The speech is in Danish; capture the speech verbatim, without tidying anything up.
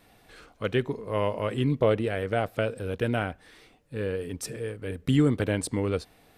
Og, det, og, og InBody er i hvert fald, altså den er øh, en bioimpedansmåler,